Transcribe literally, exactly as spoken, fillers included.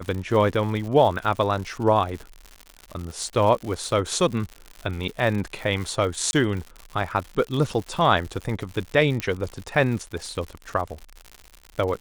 I've enjoyed only one avalanche ride, and the start was so sudden and the end came so soon I had but little time to think of the danger that attends this sort of travel, though at